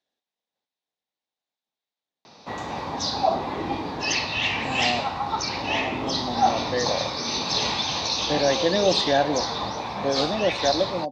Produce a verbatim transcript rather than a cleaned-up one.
No, no, no, no, pero, pero hay que negociarlo. Debo negociarlo con